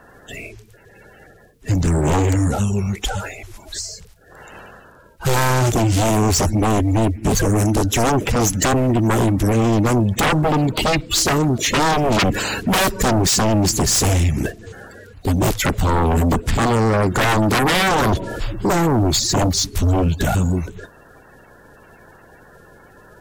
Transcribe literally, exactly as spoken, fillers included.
in the royal old times. Ah, the years have made me bitter, and the drink has dimmed my brain, and Dublin keeps on changing, nothing seems the same. The metropole and the pillar are gone, the rail long since pulled down.